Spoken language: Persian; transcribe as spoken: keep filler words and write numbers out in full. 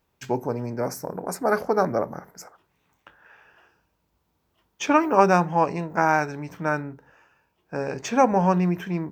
بکنیم این داستان رو. مثلا من خودم دارم حرف میزنم. چرا این آدم ها اینقدر میتونن، چرا ماها نمیتونیم